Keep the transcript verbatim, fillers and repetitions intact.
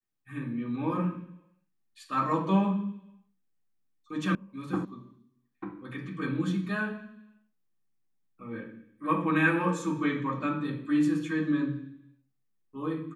Mi amor, está roto. Escucha, me gusta cualquier tipo de música. A ver, voy a poner algo súper importante. Princess Treatment. Voy.